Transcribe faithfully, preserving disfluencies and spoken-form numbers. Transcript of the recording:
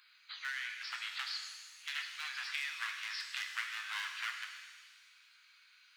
Strange. And he just, he just moves his hand like he's getting ready to jump it.